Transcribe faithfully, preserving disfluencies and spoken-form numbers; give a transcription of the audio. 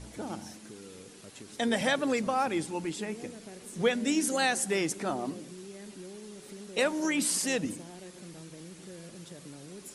God. And the heavenly bodies will be shaken. When these last days come, every city